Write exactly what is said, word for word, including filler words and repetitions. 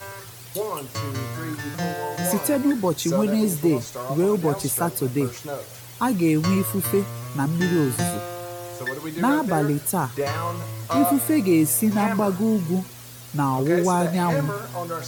Site n'ụbọchị Wednesday ruo ụbọchị Saturday, a ga-enwe ifufe na mmiri ozuzo. N'abalị taa, ifufe ga-esi na mgbago ugwu na ọwụwa anyanwụ